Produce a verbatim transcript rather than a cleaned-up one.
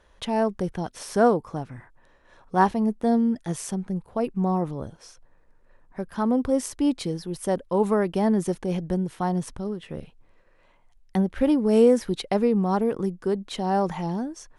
child they thought so clever, laughing at them as something quite marvelous. Her commonplace speeches were said over again as if they had been the finest poetry. And the pretty ways which every moderately good child has